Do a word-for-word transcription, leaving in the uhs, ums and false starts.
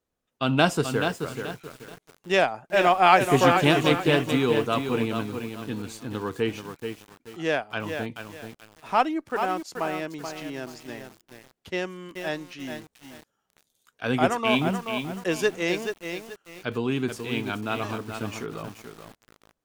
unnecessary. unnecessary. Yeah, and I because you can't make that deal without putting him in the, in the in the rotation. Yeah, I don't yeah, think. I don't think. How do you pronounce, do you pronounce Miami's, Miami's G M's name? name? Kim N G. I think it's I don't know, Ing. I don't know. Ing. Is it Ing? Is it Ing? I believe it's I believe Ing. I'm not one hundred percent sure though.